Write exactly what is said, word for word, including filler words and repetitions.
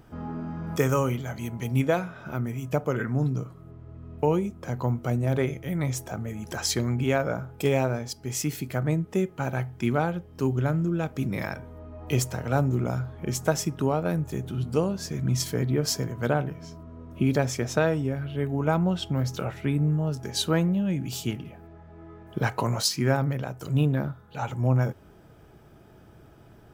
Te doy la bienvenida a Medita por el Mundo. Hoy te acompañaré en esta meditación guiada creada específicamente para activar tu glándula pineal. Esta glándula está situada entre tus dos hemisferios cerebrales y gracias a ella regulamos nuestros ritmos de sueño y vigilia. La conocida melatonina, la hormona